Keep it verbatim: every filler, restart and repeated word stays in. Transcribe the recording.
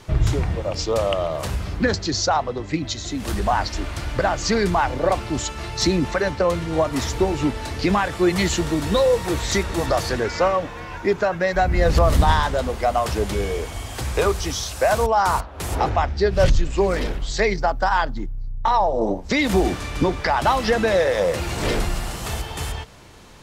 Seu coração. Neste sábado, vinte e cinco de março, Brasil e Marrocos se enfrentam em um amistoso que marca o início do novo ciclo da seleção e também da minha jornada no canal G B. Eu te espero lá, a partir das dezoito, seis da tarde, ao vivo, no canal G B.